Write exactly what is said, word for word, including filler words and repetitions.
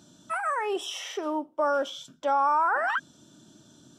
Sorry, superstar.